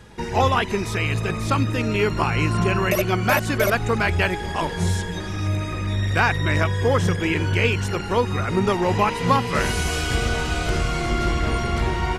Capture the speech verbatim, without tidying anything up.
All I can say is that something nearby is generating a massive electromagnetic pulse. That may have forcibly engaged the program in the robot's buffer.